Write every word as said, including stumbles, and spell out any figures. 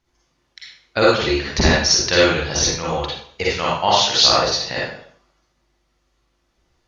Oakley contends that Dolan has ignored, if not ostracized, him.